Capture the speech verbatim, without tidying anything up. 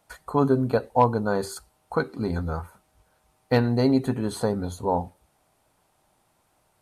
couldn't get organized quickly enough, and they need to do the same as well.